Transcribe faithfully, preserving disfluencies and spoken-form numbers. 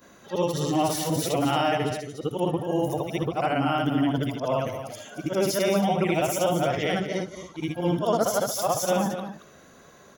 todos os nossos funcionários, todo o povo aqui do Paraná, do mundo de Vitória. Então isso é uma obrigação da gente e com toda a satisfação